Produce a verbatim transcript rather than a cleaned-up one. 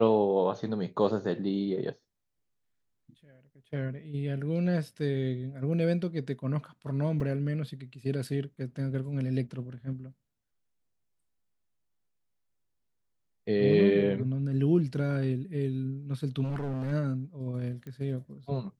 o haciendo mis cosas del día y así. Qué chévere, qué chévere. ¿Y algún, este, algún evento que te conozcas por nombre al menos y que quisieras ir que tenga que ver con el electro, por ejemplo? ¿Alguno? Eh, ¿No? El Ultra, el, el, no sé, el Tomorrowland o el qué sé yo, pues. mm,